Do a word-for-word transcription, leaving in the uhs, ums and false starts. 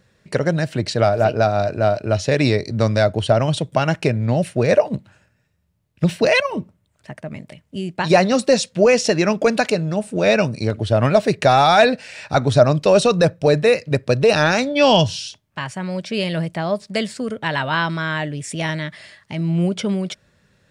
Creo que es Netflix, la, la, sí. la, la, la serie donde acusaron a esos panas que no fueron. No fueron. Exactamente. Y, y años después se dieron cuenta que no fueron. Y acusaron a la fiscal, acusaron todo eso después de, después de años. Pasa mucho y en los estados del sur, Alabama, Luisiana, hay mucho, mucho